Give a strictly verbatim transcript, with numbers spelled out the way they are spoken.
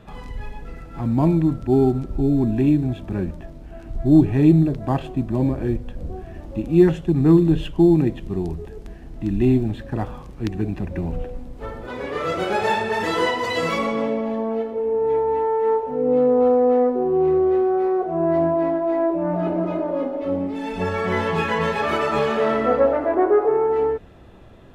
Amandelboom, o levensbruid, hoe heimelijk barst die blomme uit, die eerste milde schoonheidsbrood, die levenskracht uit winterdood.